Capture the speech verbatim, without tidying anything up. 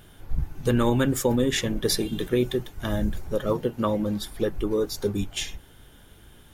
The Norman formation disintegrated and the routed Normans fled towards the beach.